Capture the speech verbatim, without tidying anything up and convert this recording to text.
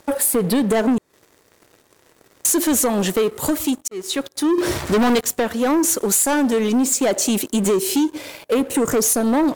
ces deux derniers. Ce faisant, je vais profiter surtout de mon expérience au sein de l'initiative I D E F I et plus récemment